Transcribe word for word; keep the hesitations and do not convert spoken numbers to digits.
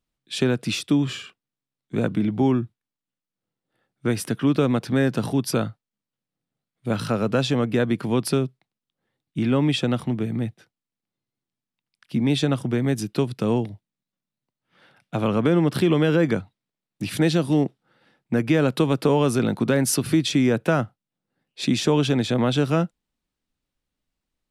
של הטשטוש והבלבול וההסתכלות המתמדת החוצה והחרדה שמגיעה בעקבות זאת היא לא מי שאנחנו באמת. כי מי שאנחנו באמת זה טוב טהור. אבל רבנו מתחיל אומר רגע, לפני שאנחנו נגיע לטוב הטהור הזה, לנקודה אינסופית שהיא אתה, שהיא שורש הנשמה שלך,